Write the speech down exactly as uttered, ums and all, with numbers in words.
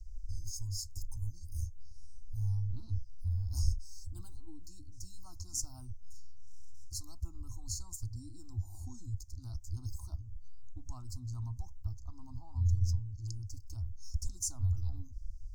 hushållsekonomi. Mm. Nej, men det, det är ju verkligen så här, sådana här prenumerationstjänster, det är nog sjukt lätt, jag vet själv, och bara liksom glömma bort att ah, man har någonting som ligger och tickar. Till exempel om